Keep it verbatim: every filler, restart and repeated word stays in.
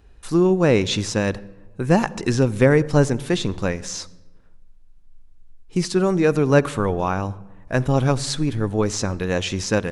flew away, she said, "That is a very pleasant fishing place." He stood on the other leg for a while, and thought how sweet her voice sounded as she said it.